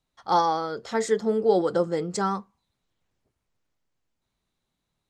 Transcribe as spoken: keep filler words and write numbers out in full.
呃，它是通过我的文章。